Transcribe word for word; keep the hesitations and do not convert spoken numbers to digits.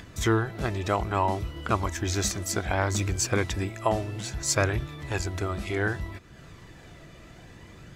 and you don't know how much resistance it has, you can set it to the ohms setting as I'm doing here.